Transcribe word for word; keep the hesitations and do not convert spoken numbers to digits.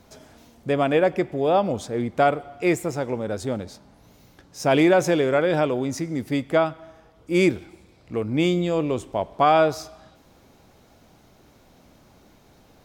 de manera que podamos evitar estas aglomeraciones. Salir a celebrar el Halloween significa ir, los niños, los papás,